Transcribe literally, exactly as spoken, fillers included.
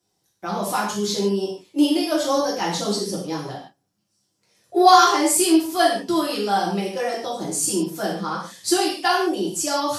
然后发出声音，你那个时候的感受是怎么样的？哇，很兴奋。对了，每个人都很兴奋哈。所以当你教